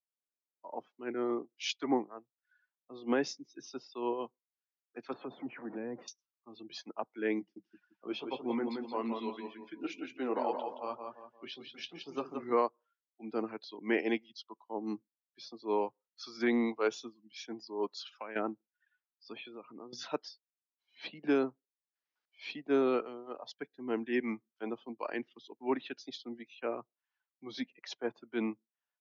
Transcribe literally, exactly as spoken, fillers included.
auf meine Stimmung an. Also, meistens ist es so etwas, was mich relaxt, also 'n bisschen ablenkt. Aber ich habe auch Momente, vor allem so, wenn ich im Fitnessstudio bin oder Auto fahre, wo ich so bestimmte Sachen höre, um dann halt so mehr Energie zu bekommen, bisschen so zu singen, weißt du, so 'n bisschen so zu feiern, solche Sachen. Also, es hat viele viele, äh, Aspekte in meinem Leben werden davon beeinflusst, obwohl ich jetzt nicht so 'n wirklicher Musikexperte bin.